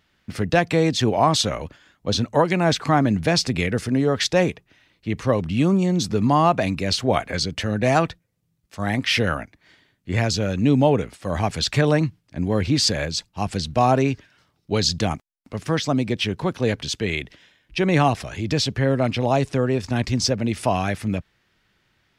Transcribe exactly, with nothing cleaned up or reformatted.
for decades, who also was an organized crime investigator for New York State. He probed unions, the mob, and guess what? As it turned out, Frank Sheeran. He has a new motive for Hoffa's killing and where he says Hoffa's body was dumped. But first, let me get you quickly up to speed. Jimmy Hoffa, he disappeared on July thirtieth, nineteen seventy-five from the